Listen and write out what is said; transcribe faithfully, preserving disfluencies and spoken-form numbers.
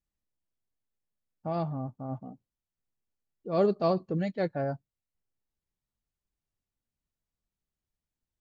हाँ हाँ हाँ हाँ। और बताओ तुमने क्या खाया?